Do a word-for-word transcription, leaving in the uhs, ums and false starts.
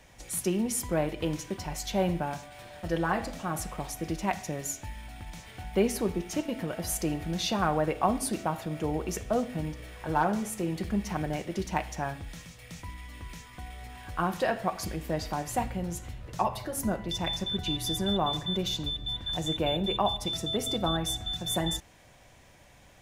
Steam is sprayed into the test chamber and allowed to pass across the detectors. This would be typical of steam from a shower where the ensuite bathroom door is opened, allowing the steam to contaminate the detector. After approximately thirty-five seconds, the optical smoke detector produces an alarm condition, as again the optics of this device have sensed